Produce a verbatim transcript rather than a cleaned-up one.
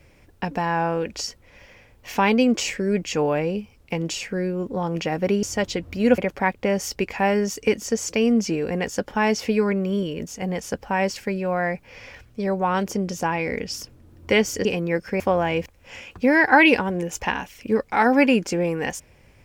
about finding true joy and true longevity. Such a beautiful practice because it sustains you and it supplies for your needs and it supplies for your your wants and desires. This is in your creative life. You're already on this path. You're already doing this.